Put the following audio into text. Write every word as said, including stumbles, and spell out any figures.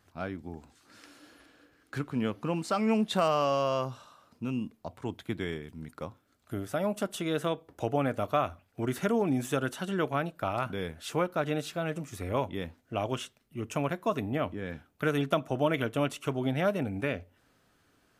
아이고. 그렇군요. 그럼 쌍용차는 앞으로 어떻게 됩니까? 그 쌍용차 측에서 법원에다가 우리 새로운 인수자를 찾으려고 하니까 네. 시월까지는 시간을 좀 주세요. 예. 라고 시, 요청을 했거든요. 예. 그래서 일단 법원의 결정을 지켜보긴 해야 되는데